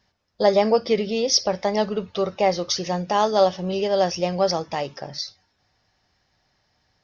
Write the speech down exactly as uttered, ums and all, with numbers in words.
La llengua kirguís pertany al grup turquès occidental de la família de les llengües altaiques.